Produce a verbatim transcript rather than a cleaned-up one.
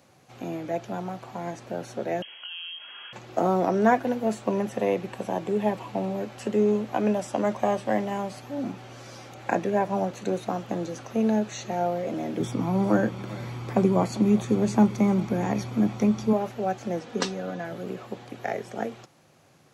and vacuum out my car and stuff. So that's um I'm not gonna go swimming today because I do have homework to do. I'm in a summer class right now, so I do have homework to do. So I'm gonna just clean up, shower, and then do some homework. Probably watch some YouTube or something. But I just want to thank you all for watching this video, and I really hope you guys liked it.